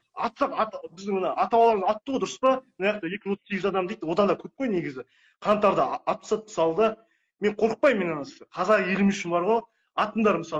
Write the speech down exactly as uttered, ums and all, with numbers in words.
атсақ, біздің мына ата-бабаларымыз атты ғой, дұрыс па? Мына жақта екі жүз отыз сегіз адам дейді, одан да көп қой негізі. Қаңтарда ат салды. Мен қорықпаймын, мен қазақ елім үшін бар ғой, атыңдар мысалы